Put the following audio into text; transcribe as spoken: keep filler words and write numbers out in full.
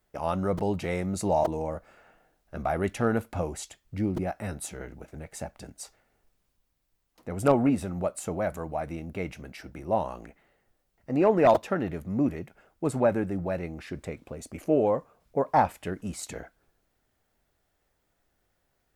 the Honourable James Lalor, and by return of post Julia answered with an acceptance. There was no reason whatsoever why the engagement should be long, and the only alternative mooted was whether the wedding should take place before or after Easter.